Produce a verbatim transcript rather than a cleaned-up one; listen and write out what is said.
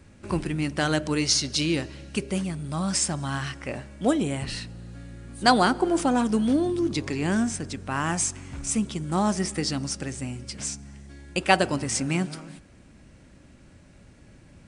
Cumprimentá-la por este dia que tem a nossa marca, mulher. Não há como falar do mundo, de criança, de paz, sem que nós estejamos presentes. Em cada acontecimento,